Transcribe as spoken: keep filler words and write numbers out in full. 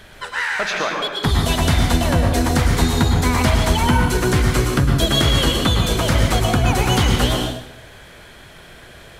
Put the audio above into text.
Let's try it.